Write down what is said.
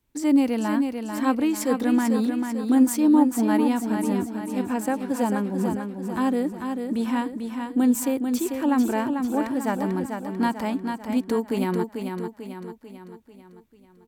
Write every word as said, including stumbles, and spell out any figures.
जेनेरेला साब्रै सोद्रोमानि मोनसे मावफुंआरि आफादजों हेफाजाब होजानांगौमोन आरो बिहा मोनसे थि खालामग्रा भ'ट होजादोंमोन, नाथाय वीट' गैयामोन।